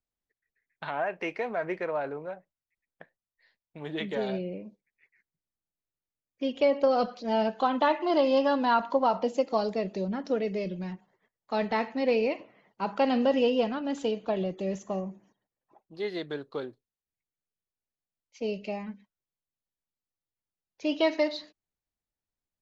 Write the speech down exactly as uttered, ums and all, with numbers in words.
हाँ ठीक है, मैं भी करवा लूंगा। मुझे क्या है। जी ठीक है, तो अब कांटेक्ट में रहिएगा। मैं आपको वापस से कॉल करती हूँ ना थोड़ी देर में। कांटेक्ट में रहिए। आपका नंबर यही है ना? मैं सेव कर लेती हूँ इसको। जी जी बिल्कुल। ठीक है। ठीक है फिर।